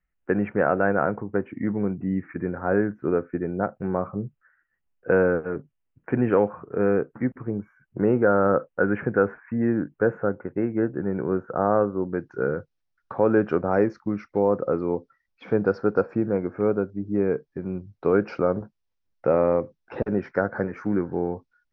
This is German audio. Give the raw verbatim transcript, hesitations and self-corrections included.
wenn ich mir alleine angucke, welche Übungen die für den Hals oder für den Nacken machen, äh, finde ich auch äh, übrigens mega, also ich finde das viel besser geregelt in den U S A, so mit äh, College- und Highschool-Sport. Also ich finde, das wird da viel mehr gefördert wie hier in Deutschland. Da kenne ich gar keine Schule, wo